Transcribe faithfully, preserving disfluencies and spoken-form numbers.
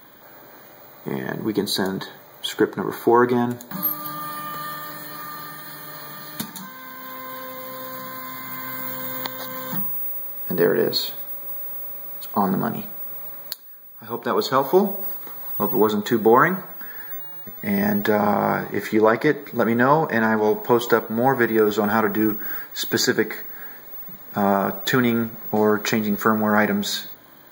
And we can send script number four again. And there it is. It's on the money. I hope that was helpful. Hope it wasn't too boring. And uh, if you like it, let me know, and I will post up more videos on how to do specific uh, tuning or changing firmware items